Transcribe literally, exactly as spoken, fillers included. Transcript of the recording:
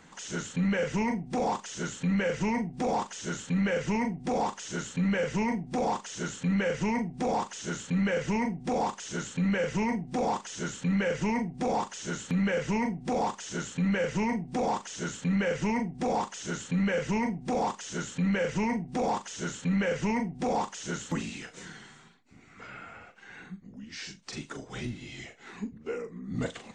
boxes, metal boxes, metal boxes, metal boxes, metal boxes, metal boxes, metal boxes, metal boxes, metal boxes, metal boxes, metal boxes, metal boxes, metal boxes, metal boxes, metal boxes. We we should take away their metal